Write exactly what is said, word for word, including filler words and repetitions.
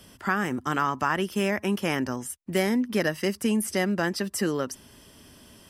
Prime on all body care and candles. Then get a fifteen-stem bunch of tulips